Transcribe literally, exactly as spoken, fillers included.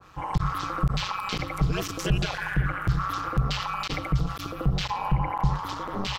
Listen up.